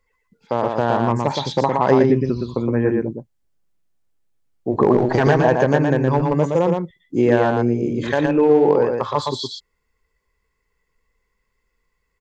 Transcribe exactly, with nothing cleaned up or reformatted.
ف- فما انصحش صراحة أي بنت تدخل المجال ده. وك- وكمان أتمنى إن هم مثلا يعني يخلوا تخصص